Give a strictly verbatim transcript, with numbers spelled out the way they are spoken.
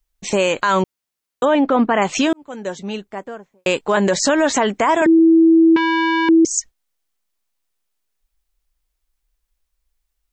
aunque o en comparación con dos mil catorce, cuando solo saltaron